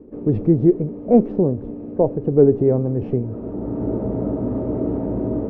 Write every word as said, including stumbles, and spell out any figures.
which gives you an excellent profitability on the machine.